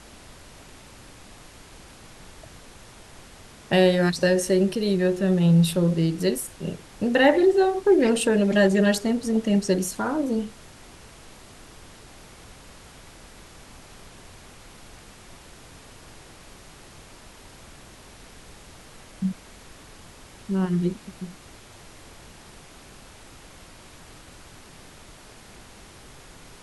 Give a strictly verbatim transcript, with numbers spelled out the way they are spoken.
É, eu acho que deve ser incrível também o show deles. Eles, em breve eles vão fazer um show no Brasil, nós tempos em tempos eles fazem. Ah,